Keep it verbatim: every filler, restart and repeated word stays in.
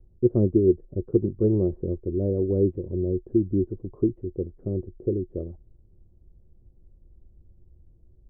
If I did, I couldn't bring myself to lay a wager on those two beautiful creatures that are trying to kill each other.